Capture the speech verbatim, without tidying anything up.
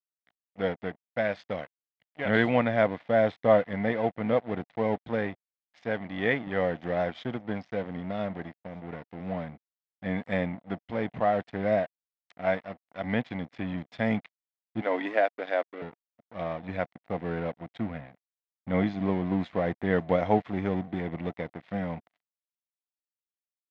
the the fast start. Yes. You know, they want to have a fast start, and they opened up with a twelve play, seventy-eight yard drive. Should have been seventy-nine, but he fumbled at the one. And and the play prior to that, I I, I mentioned it to you, Tank. You know, you have to have to uh, you have to cover it up with two hands. You know, he's a little loose right there, but hopefully he'll be able to look at the film